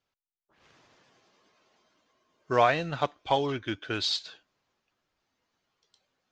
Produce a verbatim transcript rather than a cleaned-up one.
Ryan hat Paul geküsst.